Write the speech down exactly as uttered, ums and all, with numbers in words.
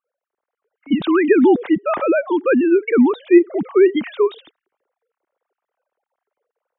Ils ont également pris part à la campagne de Camouflé contre Ixos.